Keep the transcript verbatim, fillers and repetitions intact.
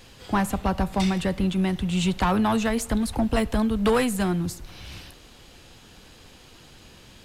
com essa plataforma de atendimento digital e nós já estamos completando dois anos.